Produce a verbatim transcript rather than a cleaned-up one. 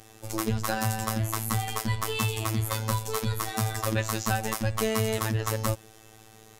Curiosa, sabe pra quê, mas é tão curiosa. Conversa sabe pra quê, mas é tão